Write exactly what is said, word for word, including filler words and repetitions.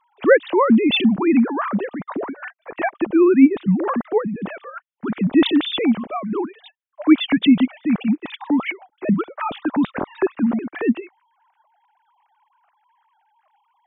Threats to our nation waiting around every corner. Adaptability is more important than ever. When conditions change without notice, quick strategic thinking is crucial, and with obstacles consistently impending,